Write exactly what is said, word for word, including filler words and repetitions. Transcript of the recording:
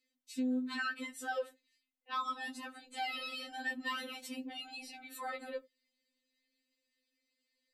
Two packets of Element every day, and then at night I take magnesium before I go to